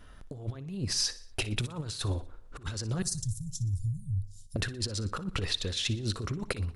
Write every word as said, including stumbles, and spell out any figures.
Or my niece, Kate Ramaster, who has a nice little fortune of her own, and who is as accomplished as she is good-looking.